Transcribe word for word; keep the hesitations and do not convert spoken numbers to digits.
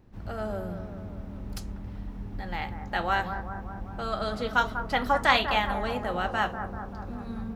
เออนั่นแหละแต่ว่าเออเออฉันเข้าฉันเข้าใจแกนะเว้ยแต่ว่าแบบ